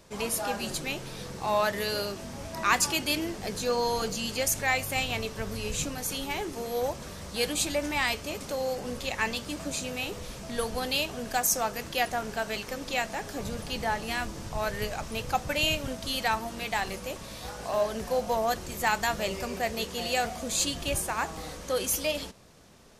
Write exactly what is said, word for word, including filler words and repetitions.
Days के बीच में। और आज के दिन जो जीसस क्राइस्ट हैं यानी प्रभु यीशु मसीह हैं वो यरूशलेम में आए थे, तो उनके आने की खुशी में लोगों ने उनका स्वागत किया था, उनका वेलकम किया था। खजूर की डालियां और अपने कपड़े उनकी राहों में डाले थे और उनको बहुत ज़्यादा वेलकम करने के लिए और खुशी के साथ। तो इसलिए